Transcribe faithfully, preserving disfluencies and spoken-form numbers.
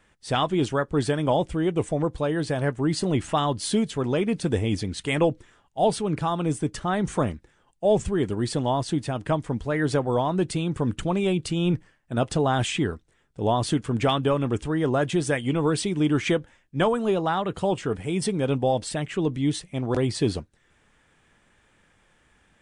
Salvi is representing all three of the former players that have recently filed suits related to the hazing scandal. Also in common is the time frame. All three of the recent lawsuits have come from players that were on the team from twenty eighteen and up to last year. The lawsuit from John Doe number three alleges that university leadership knowingly allowed a culture of hazing that involved sexual abuse and racism.